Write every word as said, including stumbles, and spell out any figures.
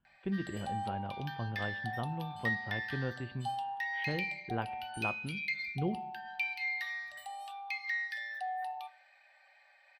findet er in seiner umfangreichen Sammlung von zeitgenössischen Schellackplatten, Not